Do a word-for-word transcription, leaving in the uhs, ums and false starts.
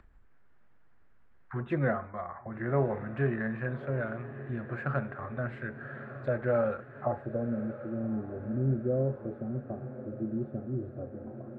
不尽然吧，我觉得我们这人生虽然也不是很长，但是在这二十多年的时间里，我们的目标和想法以及理想一直在变化。